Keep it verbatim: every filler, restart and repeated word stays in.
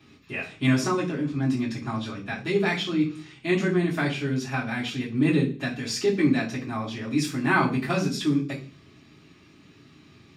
Yeah. You know, it's not like they're implementing a technology like that. They've actually, Android manufacturers have actually admitted that they're skipping that technology, at least for now, because it's too